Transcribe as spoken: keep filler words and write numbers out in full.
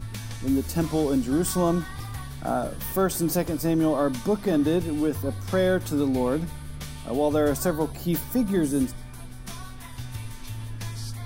in the temple in Jerusalem. Uh, First and Second Samuel are bookended with a prayer to the Lord. Uh, while there are several key figures in